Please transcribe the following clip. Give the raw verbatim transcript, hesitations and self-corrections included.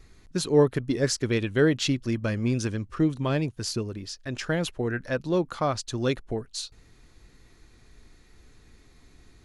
This ore could be excavated very cheaply by means of improved mining facilities and transported at low cost to lake ports.